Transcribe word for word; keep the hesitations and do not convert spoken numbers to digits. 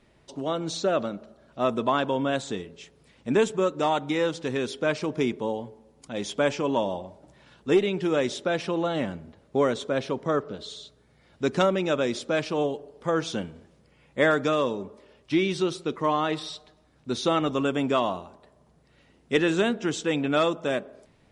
One-seventh of the Bible message. In this book, God gives to His special people a special law, leading to a special land for a special purpose, the coming of a special person. Ergo, Jesus the Christ, the Son of the living God. It is interesting to note that